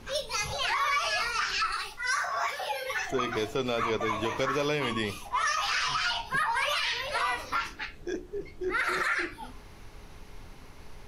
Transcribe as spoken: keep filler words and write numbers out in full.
तो कैसा नाच करते जो कर चला है मेरी